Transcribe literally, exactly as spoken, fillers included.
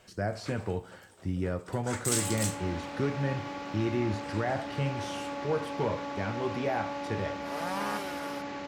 It's that simple. The uh, promo code again is Goodman. It is DraftKings Sportsbook. Download the app today.